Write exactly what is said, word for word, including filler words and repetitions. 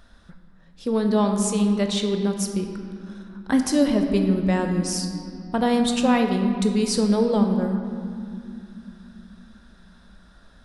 He went on, seeing that she would not speak. I too have been rebellious, but I am striving to be so no longer.